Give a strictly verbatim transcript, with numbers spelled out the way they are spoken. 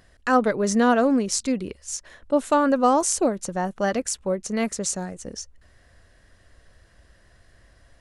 Albert was not only studious, but fond of all sorts of athletic sports and exercises.